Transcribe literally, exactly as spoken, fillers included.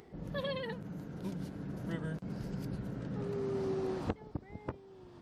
River.